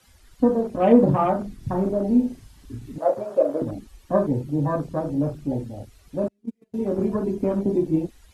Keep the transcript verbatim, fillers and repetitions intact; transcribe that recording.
So they tried hard, finally nothing can be done. Okay, we have such left like that. Then everybody came to the king.